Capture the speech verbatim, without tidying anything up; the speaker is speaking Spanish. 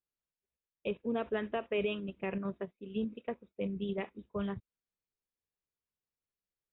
Es una planta perenne, carnosa, cilíndrica, suspendida y con las